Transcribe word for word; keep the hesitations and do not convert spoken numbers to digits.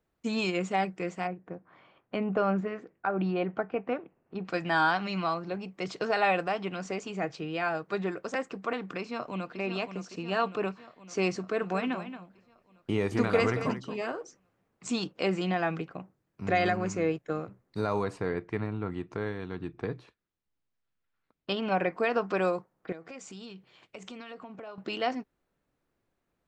Sí, exacto, exacto. Entonces abrí el paquete y pues nada, mi mouse Logitech, o sea, la verdad yo no sé si se ha chiviado, pues yo, lo- o sea, es que por el precio uno creería que es chiviado, pero se ve súper bueno. ¿Y es ¿Tú crees que son inalámbrico? chiviados? Sí, es inalámbrico, trae la U S B Mm, y todo. la U S B tiene el loguito de Logitech. Ey, no recuerdo, pero creo que sí. Es que no le he comprado pilas,